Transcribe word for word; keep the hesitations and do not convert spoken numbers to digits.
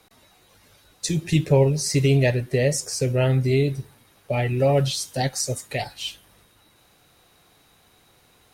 Two people sitting at a desk surrounded by large stacks of cash.